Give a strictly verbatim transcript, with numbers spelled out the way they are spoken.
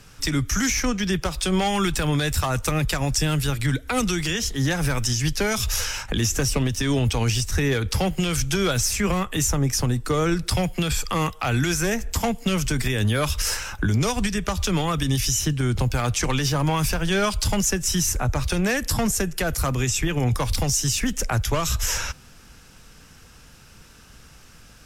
C'est le plus chaud du département. Le thermomètre a atteint quarante et un virgule un degrés hier vers dix-huit heures. Les stations météo ont enregistré trente-neuf virgule deux à Surin et Saint-Mexan-l'École, trente-neuf virgule un à Lezay, trente-neuf degrés à Niort. Le nord du département a bénéficié de températures légèrement inférieures, trente-sept virgule six à Parthenay, trente-sept virgule quatre à Bressuire ou encore trente-six virgule huit à Thouars.